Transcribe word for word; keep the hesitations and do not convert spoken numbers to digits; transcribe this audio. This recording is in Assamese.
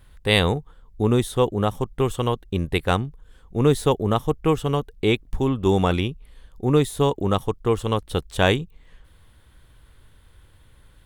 তেওঁ ঊনৈশ ঊনসত্তৰ চনত ইন্টেকাম, ঊনৈশ ঊনসত্তৰ চনত এক ফুল দো মালি, ঊনৈশ ঊনসত্তৰ চনত সচ্চাই,